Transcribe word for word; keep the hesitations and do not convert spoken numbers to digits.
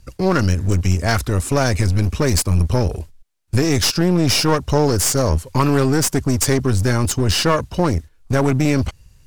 The ornament would be after a flag has been placed on the pole. The extremely short pole itself unrealistically tapers down to a sharp point that would be impossible